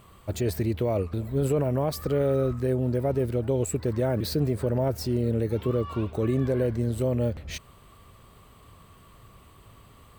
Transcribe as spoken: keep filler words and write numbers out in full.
acest ritual. În zona noastră, de undeva de vreo două sute de ani, sunt informații în legătură cu colindele din zonă.